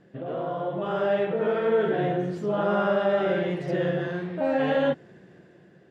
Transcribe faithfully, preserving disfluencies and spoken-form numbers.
And all my burdens lighten.